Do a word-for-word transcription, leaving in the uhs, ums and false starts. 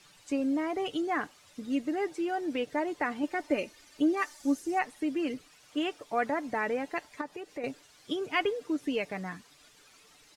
ᱪᱮᱱᱱᱟᱭ ᱨᱮ ᱤᱧᱟᱹᱜ ᱜᱤᱫᱽᱨᱟᱹ ᱡᱤᱭᱚᱱ ᱵᱮᱠᱟᱨᱤ ᱛᱟᱦᱮᱸ ᱠᱟᱛᱮ ᱤᱧᱟᱹᱜ ᱠᱩᱥᱤᱭᱟᱜ ᱥᱤᱵᱤᱞ ᱠᱮᱠ ᱚᱨᱰᱟᱨ ᱫᱟᱲᱮ ᱟᱠᱟᱫ ᱠᱷᱟᱹᱛᱤᱨ ᱛᱮ ᱤᱧ ᱟᱹᱰᱤᱧ ᱠᱩᱥᱤ ᱟᱠᱟᱱᱟ ᱾